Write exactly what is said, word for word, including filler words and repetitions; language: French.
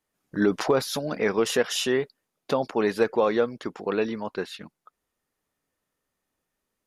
Le poisson est recherché tant pour les aquariums que pour l'alimentation.